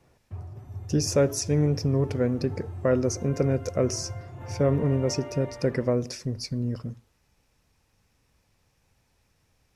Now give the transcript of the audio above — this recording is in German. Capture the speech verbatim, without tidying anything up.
Dies sei zwingend notwendig, weil das Internet als Fernuniversität der Gewalt funktioniere.